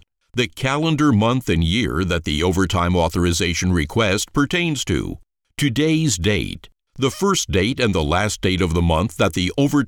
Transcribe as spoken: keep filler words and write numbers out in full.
the calendar month and year that the overtime authorization request pertains to, today's date, the first date and the last date of the month that the overtime